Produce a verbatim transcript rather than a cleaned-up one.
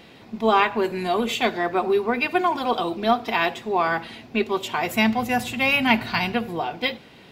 black with no sugar, but we were given a little oat milk to add to our maple chai samples yesterday, and I kind of loved it.